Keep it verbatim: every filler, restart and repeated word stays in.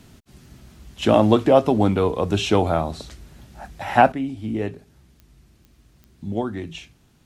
John looked out the window of the show house, happy he had mortgaged